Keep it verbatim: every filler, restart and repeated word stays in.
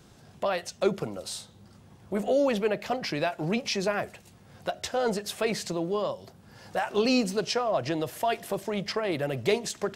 by its openness. We've always been a country that reaches out, that turns its face to the world, that leads the charge in the fight for free trade and against protection.